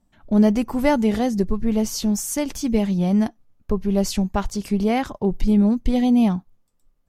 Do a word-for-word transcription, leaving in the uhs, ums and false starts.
On a découvert des restes de populations celtibériennes, populations particulières au Piémont pyrénéen.